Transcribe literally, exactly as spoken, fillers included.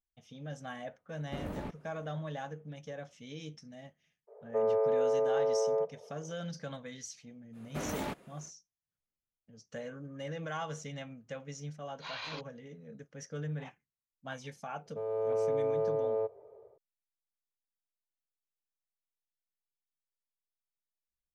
Enfim, mas na época, né, até pro cara dar uma olhada como é que era feito, né, é, de curiosidade, assim, porque faz anos que eu não vejo esse filme, nem sei, nossa, eu até nem lembrava, assim, né, até o vizinho falar do cachorro ali, depois que eu lembrei. Mas, de fato, é um filme muito bom.